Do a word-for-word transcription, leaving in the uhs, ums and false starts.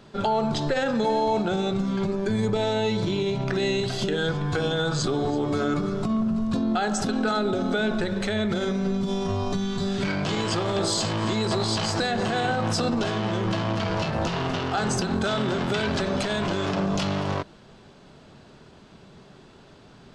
Und Dämonen über jegliche Personen einst wird alle Welt erkennen. Jesus, Jesus ist der Herr zu nennen, einst wird alle Welt erkennen.